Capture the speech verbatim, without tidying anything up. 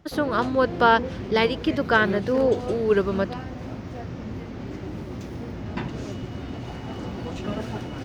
ꯑꯃꯁꯨꯡ ꯑꯃꯣꯠꯄ ꯂꯥꯏꯔꯤꯛꯀꯤ ꯗꯨꯀꯥꯟ ꯑꯗꯨ ꯎꯔꯕ ꯃꯇꯨꯡ